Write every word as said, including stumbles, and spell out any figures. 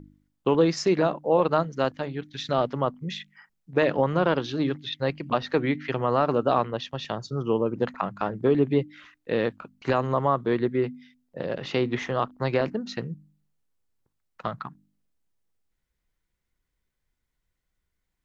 Dolayısıyla oradan zaten yurt dışına adım atmış ve onlar aracılığıyla yurt dışındaki başka büyük firmalarla da anlaşma şansınız olabilir kanka. Hani böyle bir e, planlama, böyle bir e, şey düşün aklına geldi mi senin kankam?